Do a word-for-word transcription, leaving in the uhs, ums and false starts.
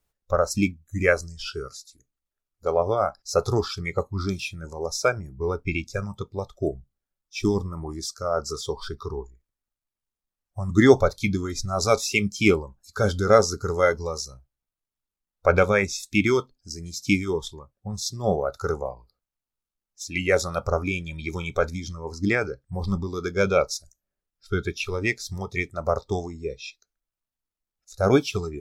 поросли грязной шерстью. Голова с отросшими, как у женщины, волосами была перетянута платком, черным у виска от засохшей крови. Он греб, откидываясь назад всем телом и каждый раз закрывая глаза. Подаваясь вперед, занести весла, он снова открывал их. Следя за направлением его неподвижного взгляда, можно было догадаться, что этот человек смотрит на бортовый ящик. Второй человек